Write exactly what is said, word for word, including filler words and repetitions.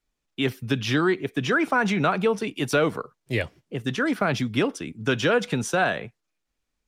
if the jury if the jury finds you not guilty, it's over. Yeah. If the jury finds you guilty, the judge can say,